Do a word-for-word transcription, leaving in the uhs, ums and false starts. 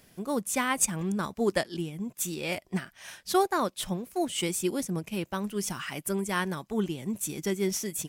能够加强脑部的连结。那说到重复学习为什么可以帮助小孩增加脑部连结这件事情，